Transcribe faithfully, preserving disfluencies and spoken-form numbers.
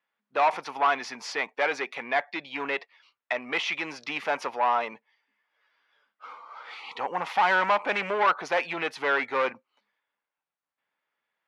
The offensive line is in sync. That is a connected unit, and Michigan's defensive line, you don't want to fire them up anymore because that unit's very good.